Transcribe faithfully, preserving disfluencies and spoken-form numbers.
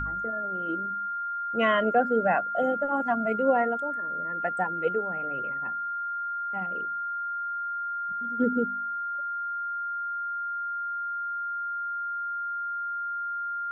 ใช่งานก็คือแบบเออก็ทำไปด้วยแล้วก็หางานประจำไปด้วยอะไรอย่างเงี้ยค่ะใช่